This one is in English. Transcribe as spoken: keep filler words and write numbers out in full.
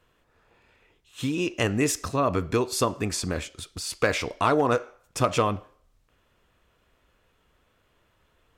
He and this club have built something special. I want to touch on